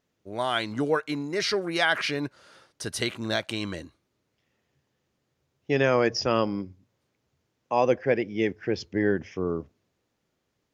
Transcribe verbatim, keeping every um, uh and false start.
line. Your initial reaction to taking that game in? You know, it's um all the credit you gave Chris Beard for